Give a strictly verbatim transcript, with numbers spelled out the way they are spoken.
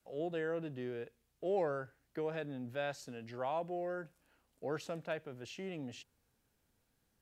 old arrow to do it, or go ahead and invest in a draw board or some type of a shooting machine.